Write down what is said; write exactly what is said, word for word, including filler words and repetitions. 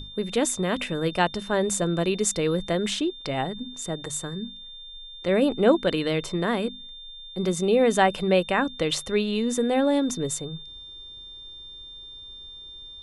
"We've just naturally got to find somebody to stay with them sheep, Dad," said the son. "There ain't nobody there tonight, and as near as I can make out, there's three ewes and their lambs missing."